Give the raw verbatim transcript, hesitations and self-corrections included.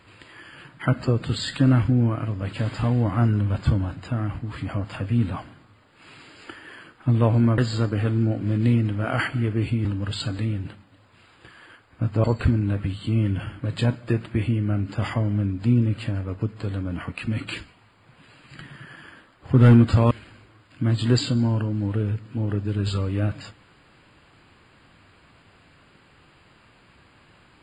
حتى تسكنه أرضك طوعا وتمتعه فيها طويلا. اللهم عز به المؤمنين وأحي به المرسلين ودركم النبيين وجدد به من تحى من دينك وبدل من حكمك. خدای متعال مجلس ما رو مورد, مورد رضایت